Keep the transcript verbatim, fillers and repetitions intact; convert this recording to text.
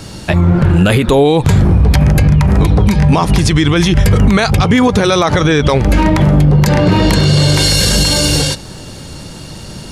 नहीं तो माफ कीजिए बीरबल जी, मैं अभी वो थैला लाकर दे देता हूँ।